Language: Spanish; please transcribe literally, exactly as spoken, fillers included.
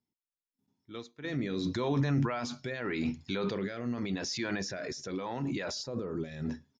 Los premios Golden Raspberry le otorgaron nominaciones a Stallone y a Sutherland.